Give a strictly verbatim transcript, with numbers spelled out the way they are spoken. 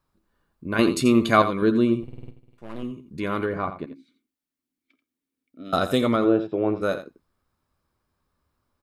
nineteen, Calvin Ridley. twenty, DeAndre Hopkins. Uh, I think on my list, the ones that